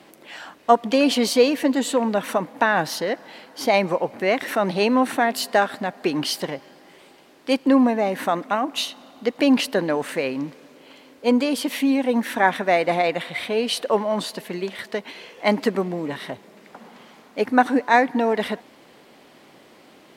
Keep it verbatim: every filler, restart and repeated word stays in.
Op deze zevende zondag van Pasen zijn we op weg van Hemelvaartsdag naar Pinksteren. Dit noemen wij van ouds de Pinksternoveen. In deze viering vragen wij de Heilige Geest om ons te verlichten en te bemoedigen. Ik mag u uitnodigen